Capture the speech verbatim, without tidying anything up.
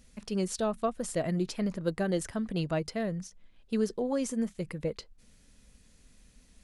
Acting as staff officer and lieutenant of a gunner's company by turns, he was always in the thick of it.